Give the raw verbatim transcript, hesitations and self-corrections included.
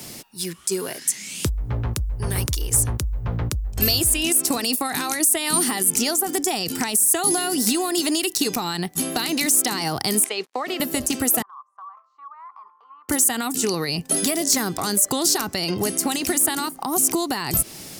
you do it. Nikes. Macy's twenty-four hour sale has deals of the day priced so low you won't even need a coupon. Find your style and save forty to fifty percent off select shoe wear and eighty percent off jewelry. Get a jump on school shopping with twenty percent off all school bags.